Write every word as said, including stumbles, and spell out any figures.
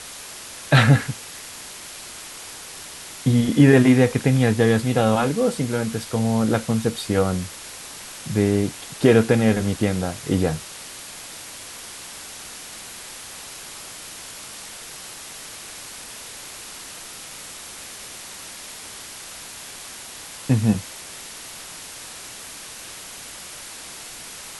¿Y, y de la idea que tenías, ya habías mirado algo o simplemente es como la concepción de quiero tener mi tienda y ya? Ujú.